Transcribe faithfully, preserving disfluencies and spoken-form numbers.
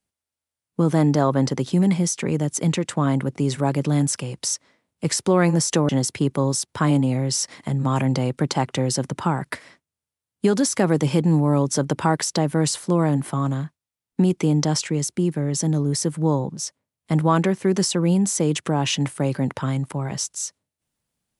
We'll then delve into the human history that's intertwined with these rugged landscapes, exploring the story of indigenous peoples, pioneers, and modern-day protectors of the park. You'll discover the hidden worlds of the park's diverse flora and fauna, meet the industrious beavers and elusive wolves, and wander through the serene sagebrush and fragrant pine forests.